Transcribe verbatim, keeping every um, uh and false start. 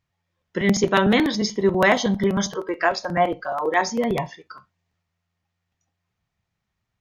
Principalment es distribueix en climes tropicals d'Amèrica, Euràsia i Àfrica.